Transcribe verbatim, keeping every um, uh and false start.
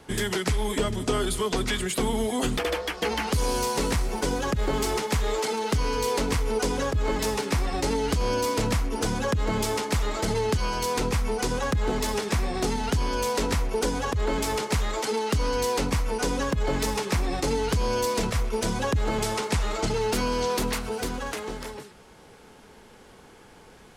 И бреду, я пытаюсь воплотить мечту.